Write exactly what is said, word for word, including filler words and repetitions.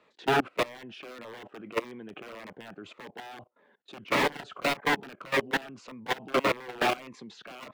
Two, fans sharing a love for the game and the Carolina Panthers football. So join us, crack open a cold one, some bubbly, a little wine, some scotch,